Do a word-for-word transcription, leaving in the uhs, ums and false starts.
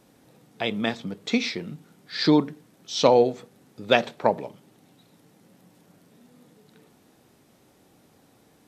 A mathematician should solve that problem.